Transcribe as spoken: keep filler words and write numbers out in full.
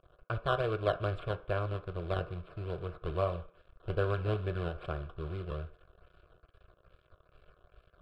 I thought I would let myself down over the ledge and see what was below, for there were no mineral signs where we were.